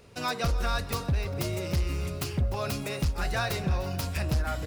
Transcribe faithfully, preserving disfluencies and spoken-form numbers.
Nga jota jo baby, bonbe ajari no.